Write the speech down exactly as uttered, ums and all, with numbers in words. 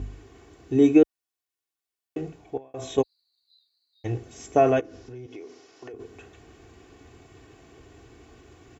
Legal Hua and Starlight Radio.